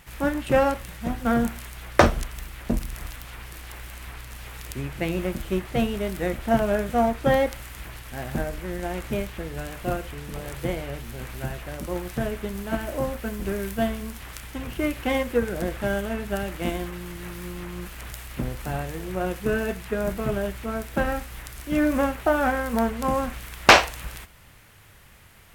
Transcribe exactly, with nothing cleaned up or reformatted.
One shot, Emma. She fainted, she fainted, her colors all fled. I hugged her, I kissed her, I thought she was dead. But like a bow second, I opened her veins, and she came to her colors again. Your powder was good, your bullets were fair. You must fire one more.